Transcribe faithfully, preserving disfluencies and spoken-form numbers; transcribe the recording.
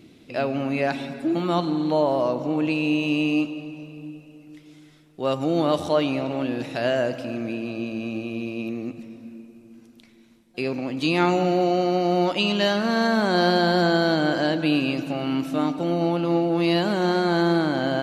أو يحكم الله لي وهو خير الحاكمين ارجعوا إلى أبيكم فقولوا يا